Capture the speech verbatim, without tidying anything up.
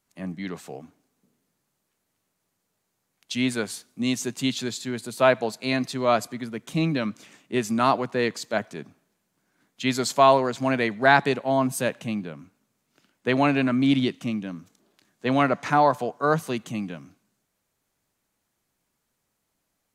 and beautiful. Jesus needs to teach this to his disciples and to us because the kingdom is not what they expected. Jesus' followers wanted a rapid onset kingdom. They wanted an immediate kingdom. They wanted a powerful earthly kingdom.